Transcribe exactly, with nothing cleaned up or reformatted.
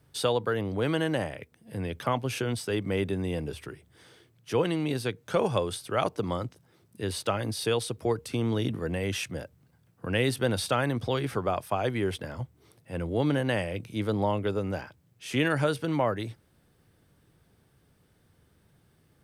celebrating women in ag and the accomplishments they've made in the industry. Joining me as a co-host throughout the month is Stein's sales support team lead, Renee Schmidt. Renee's been a Stein employee for about five years now, and a woman in ag even longer than that. She and her husband, Marty,